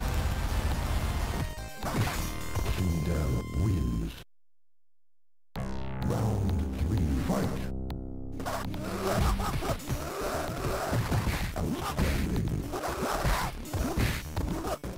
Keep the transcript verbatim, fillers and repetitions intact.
Kingdom wins. Round three, fight! Outstanding.